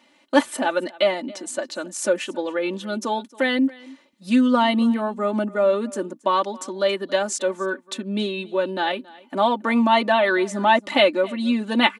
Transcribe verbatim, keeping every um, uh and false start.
Let's have an end to such unsociable arrangements, old friend. You lining your Roman roads and the bottle to lay the dust over to me one night, and I'll bring my diaries and my peg over to you the next.